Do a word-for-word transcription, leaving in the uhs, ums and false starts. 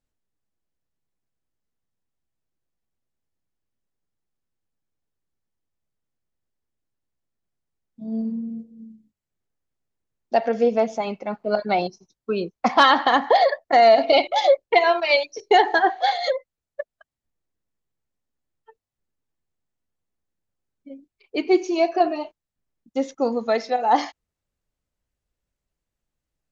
Hum, dá pra viver sem tranquilamente, tipo isso. É, realmente. E tu tinha como. Desculpa, pode falar.